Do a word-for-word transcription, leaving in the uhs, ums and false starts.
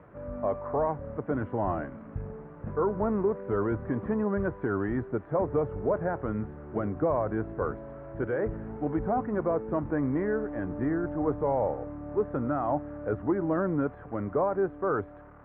Across the finish line. Erwin Lutzer is continuing a series that tells us what happens when God is first. Today, we'll be talking about something near and dear to us all. Listen now as we learn that when God is first,